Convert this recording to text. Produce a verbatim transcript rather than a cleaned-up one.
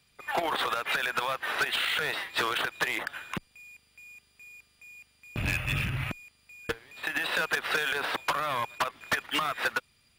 Курсу до цели двадцать шесть, выше три. двести десятый цели справа под пятнадцать.